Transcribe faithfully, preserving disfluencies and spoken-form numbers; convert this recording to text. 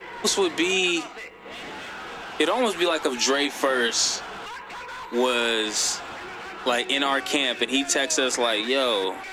This would be, it'd almost be like if Dre First was like in our camp and he texts us like, yo,